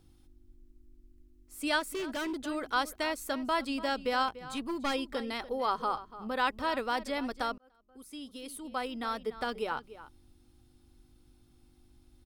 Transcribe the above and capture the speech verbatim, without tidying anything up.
सियासी गंढ जोड़ आस्तै संभाजी दा ब्याह् जिवुबाई कन्नै होआ हा, मराठा रवाजै मताबक उसी येसुबाई नांऽ दित्ता गेआ।